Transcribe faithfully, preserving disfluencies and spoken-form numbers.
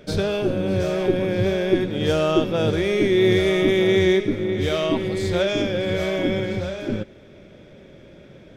حسين يا غريب يا حسين